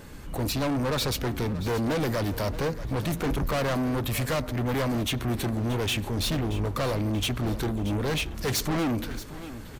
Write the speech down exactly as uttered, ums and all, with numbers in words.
Conținea numeroase aspecte de nelegalitate, motiv pentru care am notificat Primăria Municipiului Târgu Mureș și Consiliul Local al Municipiului Târgu Mureș, expunând